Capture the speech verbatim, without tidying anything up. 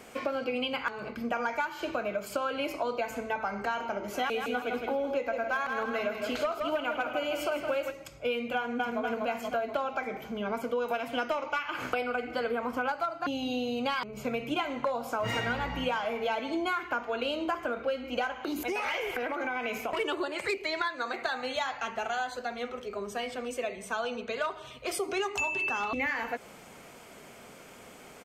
Cuando te vienen a pintar la calle, poner los soles o te hacen una pancarta, lo que sea, diciendo feliz cumple, ta ta ta, en nombre de los chicos. Y bueno, aparte de eso, después entran a comer un pedacito de torta, que mi mamá se tuvo que ponerse una torta. Bueno, un ratito les voy a mostrar la torta. Y nada, se me tiran cosas, o sea, me van a tirar desde harina hasta polenta, hasta me pueden tirar pizza. Esperemos que no hagan eso. Bueno, con ese tema, mi mamá está media aterrada, yo también, porque como saben, yo me hice el alisado y mi pelo es un pelo complicado. Y nada,